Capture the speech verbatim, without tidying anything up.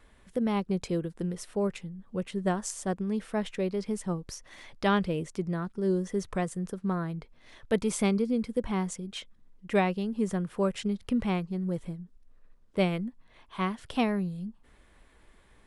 The magnitude of the misfortune, which thus suddenly frustrated his hopes, Dantes did not lose his presence of mind, but descended into the passage, dragging his unfortunate companion with him. Then, half carrying,